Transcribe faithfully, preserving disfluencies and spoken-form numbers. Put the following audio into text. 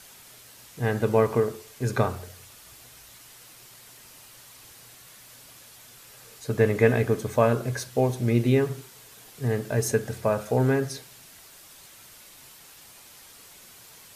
and the marker is gone. So then again I go to File, Export Media, and I set the file format.